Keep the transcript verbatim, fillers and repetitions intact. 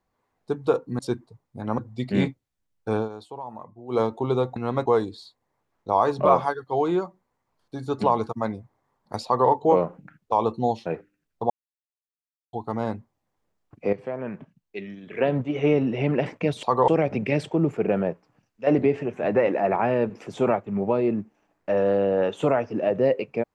تبدأ من ستة، يعني نماذج تديك امم. إيه، آه، سرعة مقبولة، كل ده يكون نماذج كويس. لو عايز بقى اه. حاجة قوية تبتدي تطلع امم. لتمانية. عايز حاجة أقوى اه. تطلع لاتناشر. ايوه. طبعا أقوى كمان. هي فعلا الرام دي هي اللي هي من الاخر كده حاجة أقوى. سرعه الجهاز كله في الرامات. ده اللي بيفرق في اداء الالعاب، في سرعه الموبايل، آه سرعه الاداء، الكلام